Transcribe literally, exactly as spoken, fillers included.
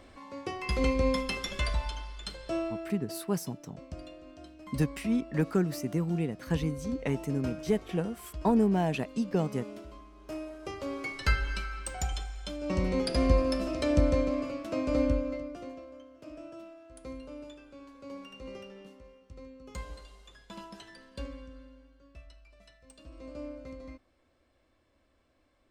En plus de soixante ans. Depuis, le col où s'est déroulée la tragédie a été nommé Djatlov en hommage à Igor Djatlov.